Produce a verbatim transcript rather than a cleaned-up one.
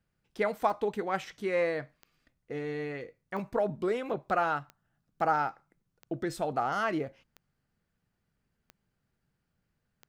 que é um fator que eu acho que é, é, é um problema para para o pessoal da área.